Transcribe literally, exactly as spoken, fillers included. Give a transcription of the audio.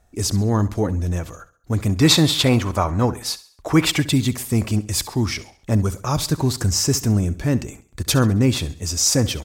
is more important than ever. When conditions change without notice, quick strategic thinking is crucial. And with obstacles consistently impending, determination is essential.